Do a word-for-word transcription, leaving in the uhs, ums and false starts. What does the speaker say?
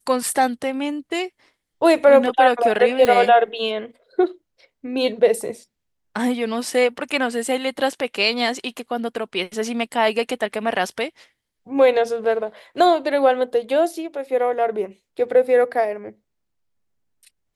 constantemente. Uy, Uy, pero no, la pero qué verdad prefiero horrible. hablar bien mil veces. Ay, yo no sé, porque no sé si hay letras pequeñas y que cuando tropieces y me caiga, ¿qué tal que me raspe? Bueno, eso es verdad. No, pero igualmente yo sí prefiero hablar bien. Yo prefiero caerme.